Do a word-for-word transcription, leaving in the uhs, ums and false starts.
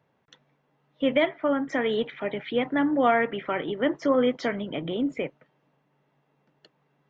He then volunteered for the Vietnam War before eventually turning against it.